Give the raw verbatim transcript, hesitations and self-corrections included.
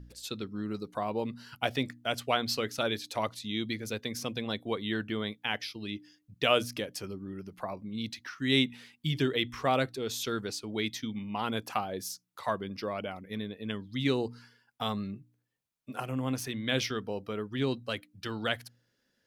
to the root of the problem. I think that's why I'm so excited to talk to you, because I think something like what you're doing actually does get to the root of the problem. You need to create either a product or a service, a way to monetize carbon drawdown in an, in a real, um, I don't want to say measurable, but a real like direct